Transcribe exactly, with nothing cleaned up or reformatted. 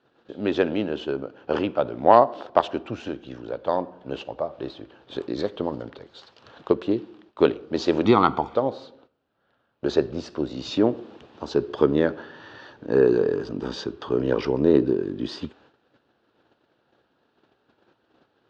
Mes ennemis ne se rient pas de moi, parce que tous ceux qui vous attendent ne seront pas déçus. C'est exactement le même texte. Copier, coller. Mais c'est vous dire l'importance de cette disposition dans cette première, euh, dans cette première journée de, du cycle.